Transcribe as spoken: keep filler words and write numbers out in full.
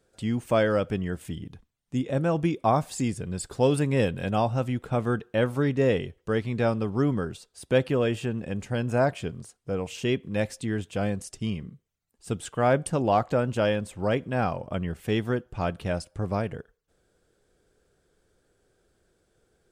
do you fire up in your feed. The M L B offseason is closing in, and I'll have you covered every day, breaking down the rumors, speculation, and transactions that'll shape next year's Giants team. Subscribe to Locked On Giants right now on your favorite podcast provider.